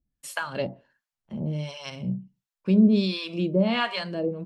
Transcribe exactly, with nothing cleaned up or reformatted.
Stare. Ehm, quindi l'idea di andare in un